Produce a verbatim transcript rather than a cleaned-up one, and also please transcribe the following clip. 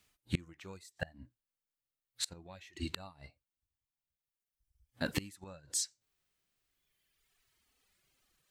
You rejoiced then, so why should he die? At these words,